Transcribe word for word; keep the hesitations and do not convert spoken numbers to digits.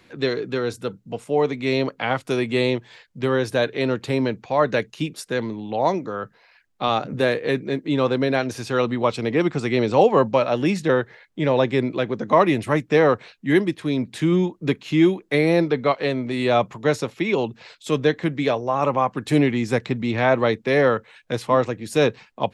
There, there is the before the game, after the game. There is that entertainment part that keeps them longer. Uh, that it, it, you know, they may not necessarily be watching the game because the game is over, but at least they're, you know, like in like with the Guardians, right there, you're in between two the queue and the and the uh, progressive field, so there could be a lot of opportunities that could be had right there, as far as, like you said, a